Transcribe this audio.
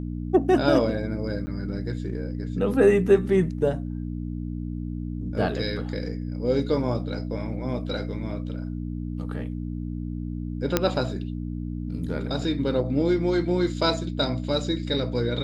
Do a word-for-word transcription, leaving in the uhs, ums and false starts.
Ah, bueno, bueno, verdad que sí, verdad que No sí. pediste pista. Ok, Dale, pues. ok. Voy con otra, con otra, con otra. Ok, Esta está fácil. dale, pues. Fácil, pero muy, muy, muy fácil. Tan fácil que la podría